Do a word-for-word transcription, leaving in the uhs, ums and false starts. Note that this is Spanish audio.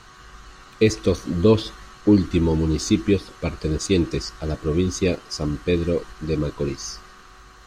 Estos dos último municipios pertenecientes a la provincia San Pedro de Macorís.